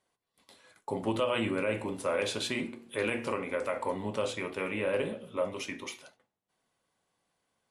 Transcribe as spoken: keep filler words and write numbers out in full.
Konputagailu eraikuntza ez ezik, elektronika eta konmutazio teoria ere landu zituzten.